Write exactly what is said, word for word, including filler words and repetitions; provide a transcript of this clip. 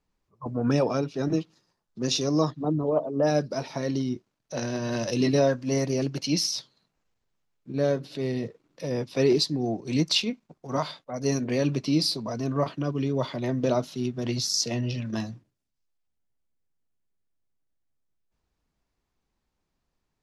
أربعمية وألف يعني. ماشي يلا، من هو اللاعب الحالي آه اللي لعب لريال بيتيس؟ لعب في آه فريق اسمه إليتشي، وراح بعدين ريال بيتيس، وبعدين راح نابولي، وحاليا بيلعب في باريس سان جيرمان.